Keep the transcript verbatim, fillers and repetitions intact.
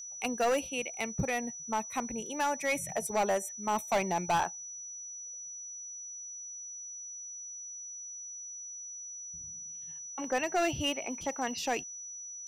and go ahead and put in my company email address as well as my phone number. I'm going to go ahead and click on show